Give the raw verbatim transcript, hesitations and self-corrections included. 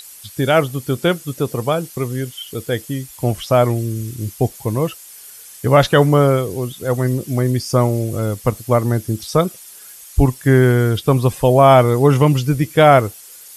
de tirares do teu tempo, do teu trabalho, para vires até aqui conversar um, um pouco connosco. Eu acho que é uma, é uma, uma emissão uh, particularmente interessante, porque estamos a falar, hoje vamos dedicar